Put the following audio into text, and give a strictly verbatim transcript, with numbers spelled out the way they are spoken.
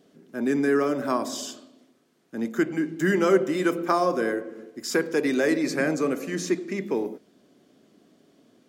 and in their own house. And he could do no deed of power there, except that he laid his hands on a few sick people